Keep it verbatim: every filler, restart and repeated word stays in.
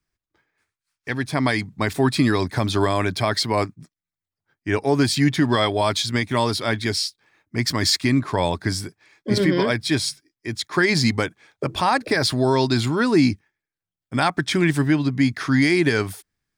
every time my, my fourteen year old comes around and talks about, you know, oh, this YouTuber I watch is making all this, I just makes my skin crawl. Cause these mm-hmm. people, I just, it's crazy, but the podcast world is really an opportunity for people to be creative